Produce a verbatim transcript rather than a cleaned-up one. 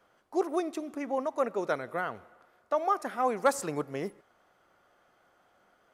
Good Wing Chun people are not going to go down the ground. Don't matter how he's wrestling with me.